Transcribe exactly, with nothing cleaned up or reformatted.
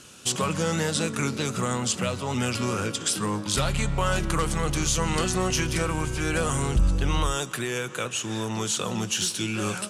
Сколько незакрытых ран спрятал между этих строк. Закипает кровь, но ты со мной, значит я рву вперед. Ты моя крия, капсула, мой самый чистый лед.